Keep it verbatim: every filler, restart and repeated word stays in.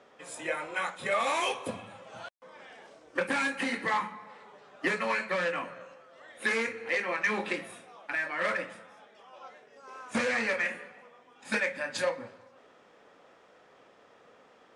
See, I knock you out. The timekeeper, you know what's going on. See, you know, new kids, and I'm a run it. So you hear me? Select and juggle.